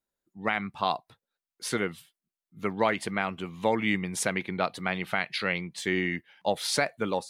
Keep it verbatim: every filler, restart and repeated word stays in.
ramp up sort of the right amount of volume in semiconductor manufacturing to offset the loss